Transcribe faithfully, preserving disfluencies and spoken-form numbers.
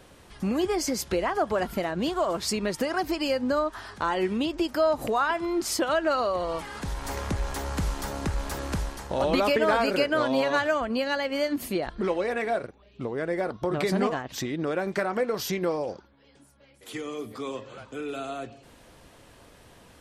muy desesperado por hacer amigos, y me estoy refiriendo al mítico Juan Solo. Hola, di que Pilar. no, di que no, no, niégalo, niega la evidencia. Lo voy a negar, lo voy a negar, porque no, negar? sí, no eran caramelos, sino chocolate.